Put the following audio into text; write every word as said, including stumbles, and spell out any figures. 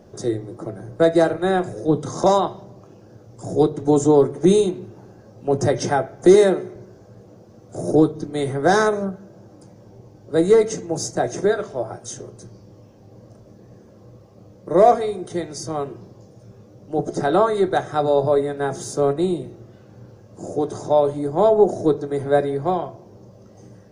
طی میکنه، وگرنه خودخواه، خود بزرگبین، متکبر، خودمحور و یک مستکبر خواهد شد. راه این که انسان مبتلای به هواهای نفسانی، خودخواهی ها و خودمحوری ها